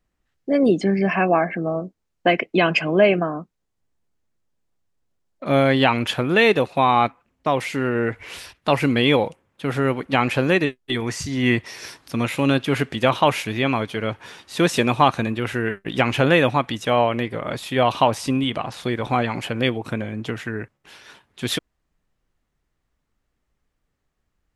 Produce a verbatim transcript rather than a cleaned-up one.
那你就是还玩什么，like 养成类吗？呃，养成类的话倒是倒是没有，就是养成类的游戏怎么说呢，就是比较耗时间嘛。我觉得休闲的话，可能就是养成类的话比较那个需要耗心力吧，所以的话，养成类我可能就是。